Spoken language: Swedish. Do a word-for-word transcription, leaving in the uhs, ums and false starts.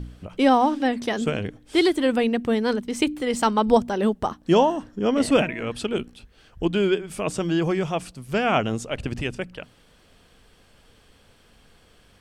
Ja, verkligen. Så är det ju. Det är lite det du var inne på innan, att vi sitter i samma båt allihopa. Ja, ja men så är det ju, absolut. Och du, fastän vi har ju haft världens aktivitetevecka.